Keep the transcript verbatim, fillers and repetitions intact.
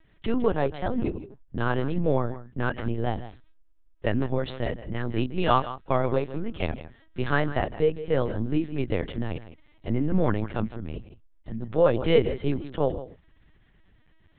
Do what I tell you, not any more, not any less." Then the horse said, "Now lead me off, far away from the camp, behind that big hill, and leave me there tonight, and in the morning come for me." And the boy did as he was told.